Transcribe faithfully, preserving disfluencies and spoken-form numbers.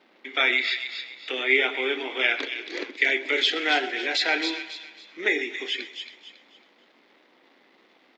En mi país todavía podemos ver que hay personal de la salud, médicos y